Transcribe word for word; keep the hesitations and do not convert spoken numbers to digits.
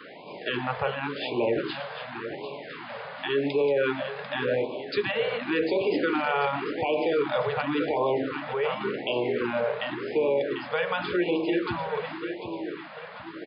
and Natalia Shilevich. And uh, uh, today the talk is going to title uh, We Do It Our Way, and uh, it's, uh, it's very much related to